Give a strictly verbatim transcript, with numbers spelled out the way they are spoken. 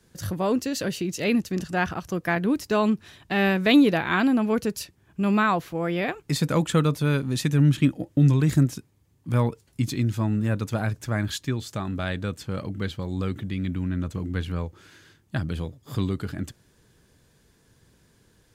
Het gewoontes, als je iets eenentwintig dagen achter elkaar doet, dan uh, wen je daaraan en dan wordt het normaal voor je. Is het ook zo dat we, we zitten er misschien onderliggend wel iets in van ja, dat we eigenlijk te weinig stilstaan bij dat we ook best wel leuke dingen doen en dat we ook best wel, ja, best wel gelukkig en